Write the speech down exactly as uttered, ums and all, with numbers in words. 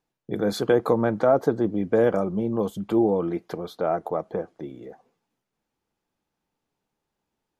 Il es recommendate de biber al minus duo litros de aqua per die.